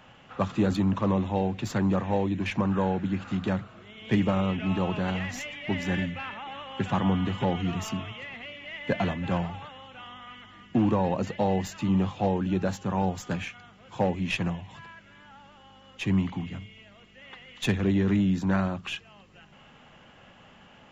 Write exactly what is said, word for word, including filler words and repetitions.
وقتی از این کانال ها که سنگرهای دشمن را به یکدیگر پیوند می‌داده است بگذری، به فرمانده خواهی رسید، به علمدار. او را از آستین خالی دست راستش خواهی شناخت. چه میگویم؟ چهره ریز نقش